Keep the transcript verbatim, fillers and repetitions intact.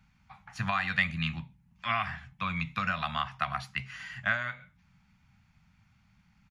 se vaan jotenkin niin kuin, ah, toimi todella mahtavasti. Öö,